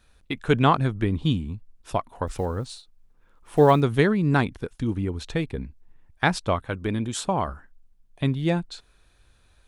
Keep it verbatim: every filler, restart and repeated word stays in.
It could not have been he, thought Carthoris, for on the very night that Thuvia was taken, Astok had been in Dusar, and yet...